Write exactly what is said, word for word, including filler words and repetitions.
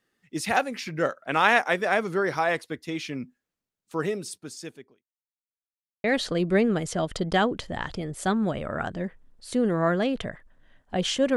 is having Shedeur. And I, I, I have a very high expectation for him specifically. I scarcely bring myself to doubt that in some way or other, sooner or later. I should